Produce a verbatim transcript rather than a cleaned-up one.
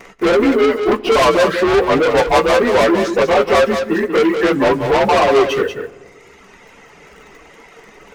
તેણીને ઉચ્ચ આદર્શો અને વફાદારીવાળી સદાચારી સ્ત્રી તરીકે નોંધવામાં આવે છે.